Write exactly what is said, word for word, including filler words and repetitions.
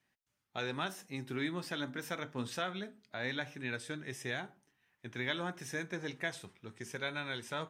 Además, instruimos a la empresa responsable, Aela Generación S A, entregar los antecedentes del caso, los que serán analizados